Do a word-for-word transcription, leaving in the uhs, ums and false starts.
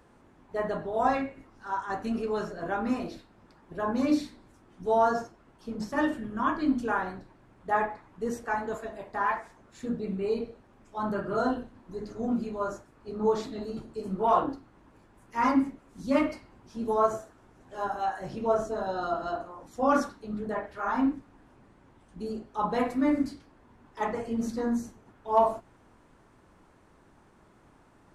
that the boy, uh, I think he was Ramesh, Ramesh was himself not inclined that this kind of an attack should be made on the girl with whom he was emotionally involved, and yet he was uh, he was uh, forced into that crime. The abetment at the instance of